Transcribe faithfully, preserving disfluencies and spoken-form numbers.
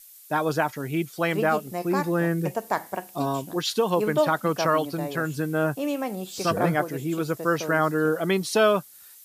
That was after he'd flamed out in Cleveland. Um, we're still hoping Taco Charlton turns into something after he was a first rounder. I mean, so